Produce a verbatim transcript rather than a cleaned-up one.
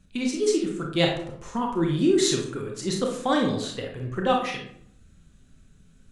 It is easy to forget that the proper use of goods is the final step in production.